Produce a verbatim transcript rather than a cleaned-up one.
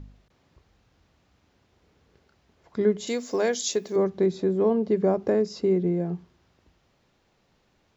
включи флэш четвертый сезон девятая серия